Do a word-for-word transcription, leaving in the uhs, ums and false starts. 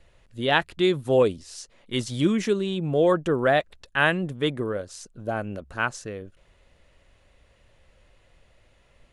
The active voice is usually more direct and vigorous than the passive.